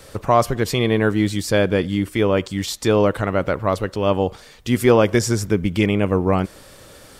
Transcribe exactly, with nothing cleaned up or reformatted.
The prospect, I've seen in interviews, you said that you feel like you still are kind of at that prospect level. Do you feel like this is the beginning of a run?